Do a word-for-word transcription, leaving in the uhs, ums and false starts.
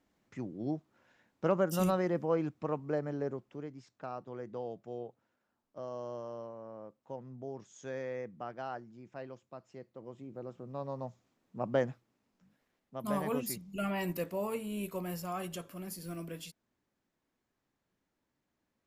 più, però per non sì. avere poi il problema e le rotture di scatole dopo uh, con borse, bagagli, fai lo spazietto così, fai lo sp- no, no, no, va bene, va no, bene quello così. Sicuramente, poi come sai i giapponesi sono precisi.